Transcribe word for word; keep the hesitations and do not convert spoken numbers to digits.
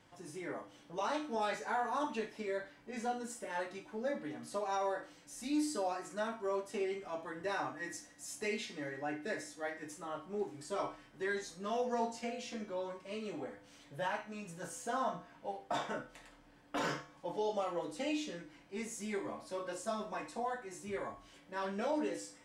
to zero. Likewise, our object here is on the static equilibrium. So our seesaw is not rotating up or down. It's stationary like this, right? It's not moving. So there's no rotation going anywhere. That means the sum of, of all my rotation is zero. So the sum of my torque is zero. Now notice